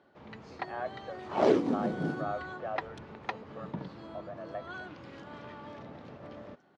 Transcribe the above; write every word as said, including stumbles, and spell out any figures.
The act does not apply to crowds gathered for the purpose of an election.